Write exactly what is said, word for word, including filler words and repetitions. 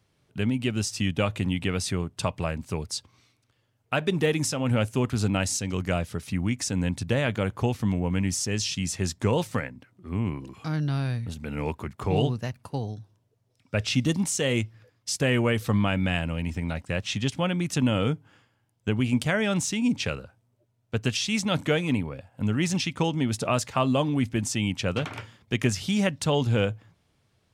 Let me give this to you, Doc, and you give us your top-line thoughts. I've been dating someone who I thought was a nice single guy for a few weeks, and then today I got a call from a woman who says she's his girlfriend. Ooh. Oh, no. This has been an awkward call. Oh, that call. But she didn't say, stay away from my man or anything like that. She just wanted me to know that we can carry on seeing each other, but that she's not going anywhere. And the reason she called me was to ask how long we've been seeing each other, because he had told her